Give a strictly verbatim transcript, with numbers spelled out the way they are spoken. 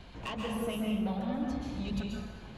At the same moment, you do